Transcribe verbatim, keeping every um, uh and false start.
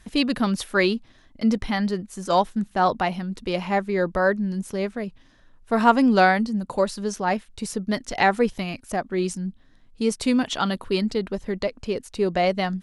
If he becomes free, independence is often felt by him to be a heavier burden than slavery, for having learned in the course of his life to submit to everything except reason, he is too much unacquainted with her dictates to obey them.